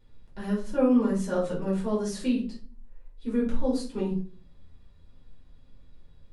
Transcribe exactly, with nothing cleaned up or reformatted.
I have thrown myself at my father's feet. He repulsed me.